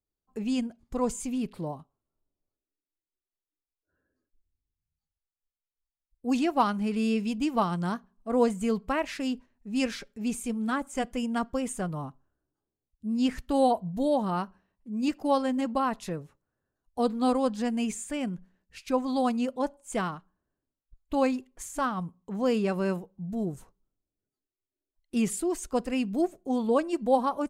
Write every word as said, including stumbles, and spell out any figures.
Він про світло. У Євангелії від Івана, розділ перший, вірш вісімнадцятий написано: «Ніхто Бога ніколи не бачив. Однороджений Син, що в лоні Отця, той сам виявив був». Ісус, котрий був у лоні Бога Отця,